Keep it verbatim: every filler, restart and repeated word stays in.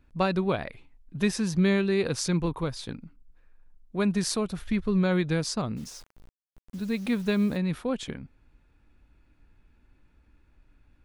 By the way, this is merely a simple question. When these sort of people marry their sons, do they give them any fortune?